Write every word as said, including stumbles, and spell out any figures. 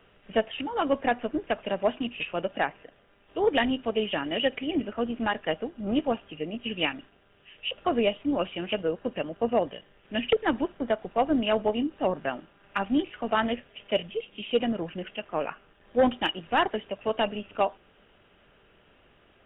Zatrzymała go pracownica, która właśnie przyszła do pracy. Było dla niej podejrzane, że klient wychodzi z marketu niewłaściwymi drzwiami. Szybko wyjaśniło się, że były ku temu powody. Mężczyzna w wózku zakupowym miał bowiem torbę, a w niej schowanych czterdzieści siedem różnych czekolad. Łączna ich wartość to kwota blisko